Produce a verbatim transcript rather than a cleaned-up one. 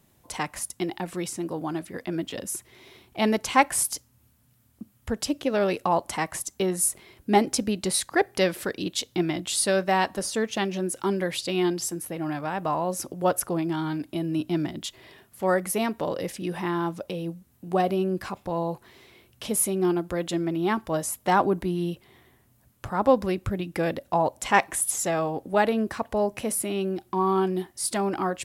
text in every single one of your images. And the text, particularly alt text, is meant to be descriptive for each image so that the search engines understand, since they don't have eyeballs, what's going on in the image. For example, if you have a wedding couple kissing on a bridge in Minneapolis, that would be probably pretty good alt text. So wedding couple kissing on Stone Arch